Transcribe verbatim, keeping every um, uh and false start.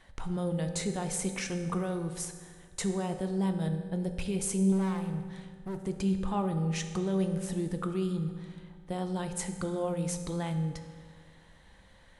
Pomona, to thy citron groves, to where the lemon and the piercing lime, with the deep orange glowing through the green, their lighter glories blend.